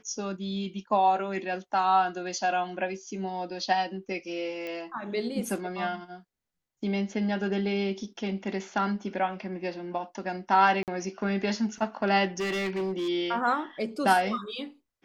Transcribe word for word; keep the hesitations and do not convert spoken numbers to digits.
corso di, di coro in realtà dove c'era un bravissimo docente che Ah, è insomma mi bellissimo. ha, sì, mi ha insegnato delle chicche interessanti, però anche a me piace un botto cantare, come- siccome mi piace un sacco leggere, quindi Ah, e tu dai. suoni?